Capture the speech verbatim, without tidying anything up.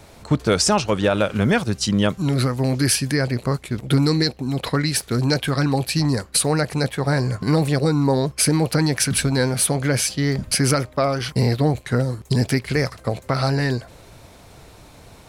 Écoute, Serge Revial, le maire de Tignes. Nous avons décidé à l'époque de nommer notre liste naturellement Tignes, son lac naturel, l'environnement, ses montagnes exceptionnelles, son glacier, ses alpages. Et donc, euh, il était clair qu'en parallèle